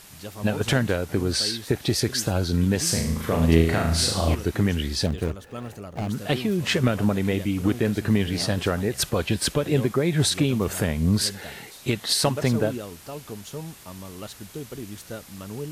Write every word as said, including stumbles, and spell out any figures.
Now, it turned out there was fifty-six thousand missing from the accounts of the community centre. Um, a huge amount of money may be within the community centre and its budgets, but in the greater scheme of things, it's something that